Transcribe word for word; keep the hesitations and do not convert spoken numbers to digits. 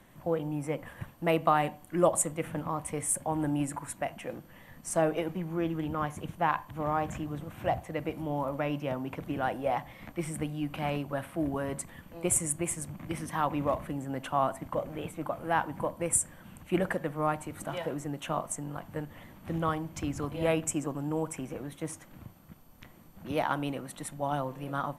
supporting music made by lots of different artists on the musical spectrum. So it would be really, really nice if that variety was reflected a bit more on radio, and we could be like, yeah, this is the U K, we're forward. Mm. This is this is this is how we rock things in the charts. We've got this, we've got that, we've got this. If you look at the variety of stuff yeah. that was in the charts in like the the nineties or the yeah. eighties or the noughties, it was just, yeah, I mean, it was just wild, the amount of